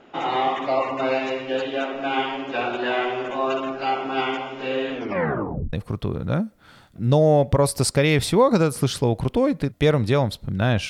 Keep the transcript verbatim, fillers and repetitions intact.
Вкрутую, да? Но просто, скорее всего, когда ты слышишь слово «крутой», ты первым делом вспоминаешь